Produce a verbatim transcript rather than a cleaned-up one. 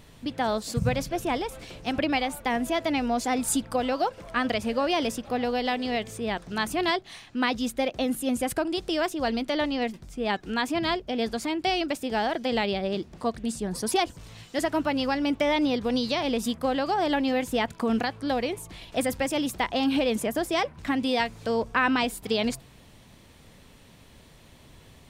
Invitados súper especiales. En primera instancia tenemos al psicólogo Andrés Segovia, él es psicólogo de la Universidad Nacional, magíster en Ciencias Cognitivas, igualmente de la Universidad Nacional, él es docente e investigador del área de cognición social. Nos acompaña igualmente Daniel Bonilla, él es psicólogo de la Universidad Konrad Lorenz, es especialista en gerencia social, candidato a maestría en estudios